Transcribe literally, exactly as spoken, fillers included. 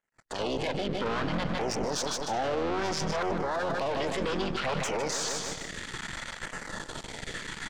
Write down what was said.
They that be born in a business always know more about it than any prentice.